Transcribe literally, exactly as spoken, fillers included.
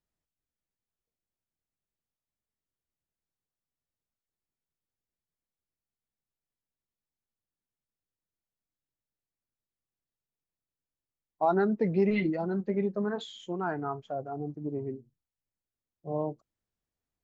अनंत गिरी, अनंत गिरी तो मैंने सुना है नाम, शायद अनंत गिरी भी।